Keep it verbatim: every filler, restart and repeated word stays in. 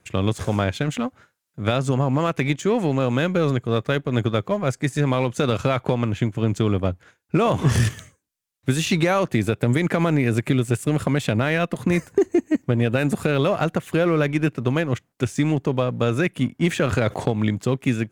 שלו, אני לא זוכר מה השם שלו, ואז הוא אמר, מה, מה, תגיד שוב? הוא אומר, members נקודה טרייפוד נקודה קום, ואז קיסיס אמר לו, בסדר, אחרי הקום אנשים כבר ימצאו לבד. לא. וזה שיגע אותי, זה, אתה מבין כמה אני, זה כאילו, זה עשרים וחמש שנה היה התוכנית, ואני עדיין זוכר, לא, אל תפריע לו להגיד את הדומיין, או תשימו אותו בזה, כי אי אפשר אחרי הקום למצוא, כי זה